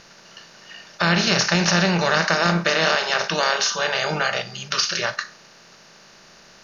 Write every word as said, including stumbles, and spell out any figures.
Aria eskaintzaren gorakadan bere gain hartu ahal zuen ehunaren industriak.